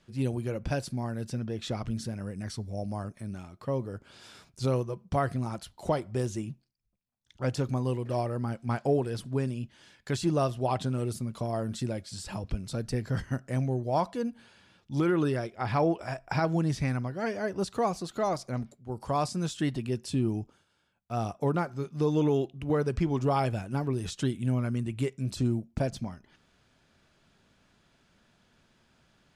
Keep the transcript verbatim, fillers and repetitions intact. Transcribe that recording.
You know, we go to PetSmart. It's in a big shopping center right next to Walmart and uh, Kroger. So the parking lot's quite busy. I took my little daughter, my, my oldest, Winnie, because she loves watching Otis in the car and she likes just helping. So I take her and we're walking. Literally, I, I, have, I have Winnie's hand. I'm like, all right, all right, let's cross, let's cross. And I'm, we're crossing the street to get to, uh, or not the, the little, where the people drive at. Not really a street, you know what I mean, to get into PetSmart.